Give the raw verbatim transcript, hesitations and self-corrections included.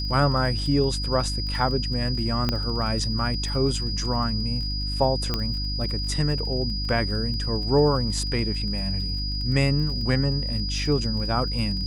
While my heels thrust the cabbage man beyond the horizon, my toes were drawing me, faltering like a timid old beggar, into a roaring spate of humanity. Men, women, and children without end,